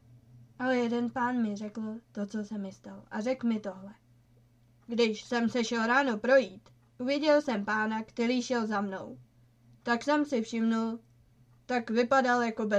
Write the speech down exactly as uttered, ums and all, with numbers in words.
Ale jeden pán mi řekl to, co se mi stalo. A řekl mi tohle. Když jsem se šel ráno projít, uviděl jsem pána, který šel za mnou. Tak jsem si všimnul, tak vypadal jako bez